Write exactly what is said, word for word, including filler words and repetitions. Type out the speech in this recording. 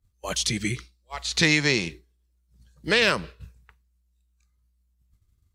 Watch T V. Watch T V. Ma'am.